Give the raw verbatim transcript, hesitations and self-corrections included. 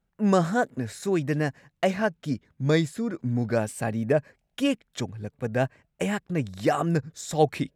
ꯃꯍꯥꯛꯅ ꯁꯣꯏꯗꯅ ꯑꯩꯍꯥꯛꯀꯤ ꯃꯩꯁꯨꯔ ꯃꯨꯒꯥ ꯁꯥꯔꯤꯗ ꯀꯦꯛ ꯆꯣꯡꯍꯜꯂꯛꯄꯗ ꯑꯩꯍꯥꯛꯅ ꯌꯥꯝꯅ ꯁꯥꯎꯈꯤ ꯫